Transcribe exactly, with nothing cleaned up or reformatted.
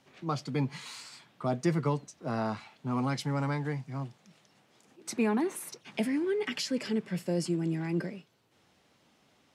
Must have been quite difficult. Uh, no one likes me when I'm angry. You know. To be honest, everyone actually kind of prefers you when you're angry.